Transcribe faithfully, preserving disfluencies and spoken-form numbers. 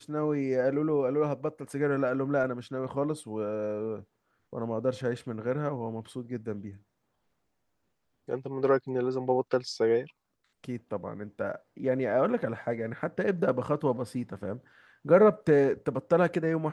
مش ناوي. قالوا له قالوا له هتبطل سجاير ولا لا؟ قال لهم لا انا مش ناوي خالص و... وانا ما اقدرش اعيش من غيرها، وهو مبسوط جدا بيها. يعني انت من رايك اني لازم ببطل السجاير؟ اكيد طبعا. انت يعني اقول لك على حاجه، يعني حتى ابدا بخطوه بسيطه، فاهم؟ جرب ت- تبطلها كده يوم